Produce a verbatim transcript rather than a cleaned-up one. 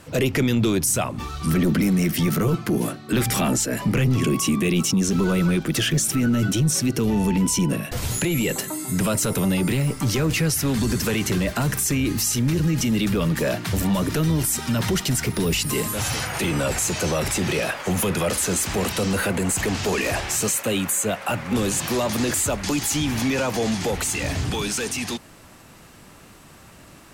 рекомендует сам. Влюбленные в Европу? Люфтханза. Бронируйте и дарите незабываемое путешествие на День Святого Валентина. Привет! двадцатого ноября я участвую в благотворительной акции «Всемирный день ребенка» в Макдоналдс на Пушкинской площади. тринадцатого октября во Дворце спорта на Ходынском поле состоится одно из главных событий в мировом боксе. Бой за титул